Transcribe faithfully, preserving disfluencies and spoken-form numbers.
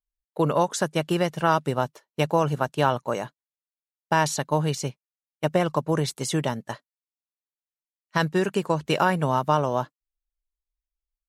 kun oksat ja kivet raapivat ja kolhivat jalkoja. Päässä kohisi ja pelko puristi sydäntä. Hän pyrki kohti ainoaa valoa,